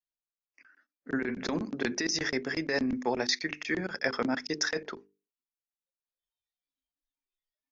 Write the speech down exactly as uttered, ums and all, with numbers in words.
Le don de Désiré Briden pour la sculpture est remarqué très tôt.